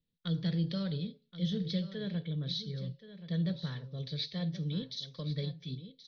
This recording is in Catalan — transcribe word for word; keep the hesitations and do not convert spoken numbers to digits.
El territori és objecte de reclamació tant de part dels Estats Units com d'Haití.